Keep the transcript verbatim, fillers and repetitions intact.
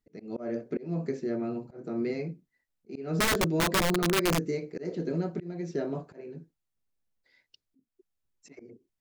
Tengo varios primos que se llaman Oscar también. Y no sé, supongo que es un nombre que se tiene. De hecho, tengo una prima que se llama Oscarina. Sí.